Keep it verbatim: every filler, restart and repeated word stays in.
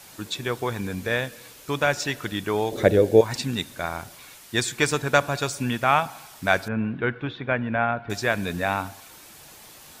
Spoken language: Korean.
치려고 했는데 또다시 그리로 가려고 하십니까? 예수께서 대답하셨습니다. 낮은 열두 시간이나 되지 않느냐?